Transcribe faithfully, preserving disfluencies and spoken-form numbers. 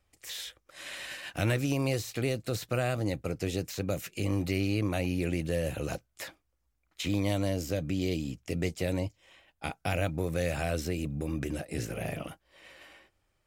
A nevím, jestli je to správně, protože třeba v Indii mají lidé hlad. Číňané zabíjejí Tibeťany a Arabové házejí bomby na Izrael.